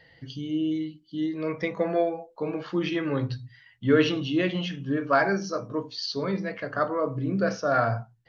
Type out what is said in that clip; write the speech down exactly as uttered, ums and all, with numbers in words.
que, que não tem como, como fugir muito. E hoje em dia a gente vê várias profissões, né, que acabam abrindo essa,